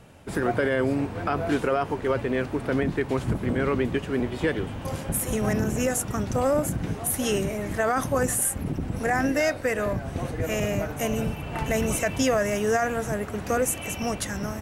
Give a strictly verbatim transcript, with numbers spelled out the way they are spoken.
Secretaria, un amplio trabajo que va a tener justamente con estos primeros veintiocho beneficiarios. Sí, buenos días con todos. Sí, el trabajo es grande, pero eh, el, la iniciativa de ayudar a los agricultores es mucha, ¿no?